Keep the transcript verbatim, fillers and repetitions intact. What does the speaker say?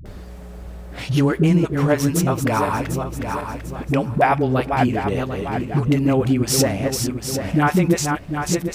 You are in the presence of God. Don't babble like Peter did, who didn't know what he was saying. Now, I think this,